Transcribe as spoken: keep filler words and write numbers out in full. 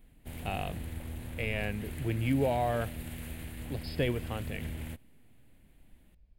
Um, and when you are, let's stay with hunting.